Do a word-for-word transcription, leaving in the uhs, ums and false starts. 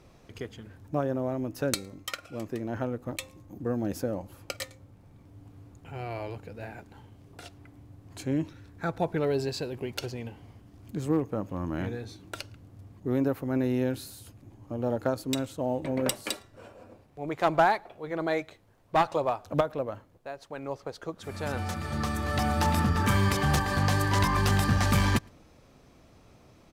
The kitchen. No, you know what, I'm going to tell you one thing, and I hardly burn myself. Oh, look at that. See? How popular is this at the Greek Cuisine? It's really popular, man. It is. We've been there for many years. A lot of customers, all, always. When we come back, we're going to make baklava. A baklava. That's when Northwest Cooks returns.